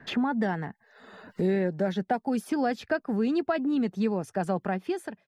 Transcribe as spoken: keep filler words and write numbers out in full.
чемодана. «Э, даже такой силач, как вы, не поднимет его», — сказал профессор